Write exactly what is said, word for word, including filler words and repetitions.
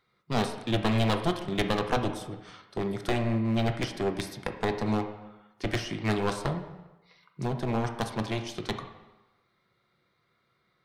ну, либо не на внутреннюю, либо на продукцию, то никто не напишет его без тебя. Поэтому ты пиши на него сам, но ты можешь посмотреть, что такое.